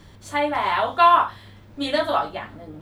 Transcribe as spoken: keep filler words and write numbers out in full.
ใช่แล้วก็มีเรื่องจะบอกอีกอย่างหนึ่ง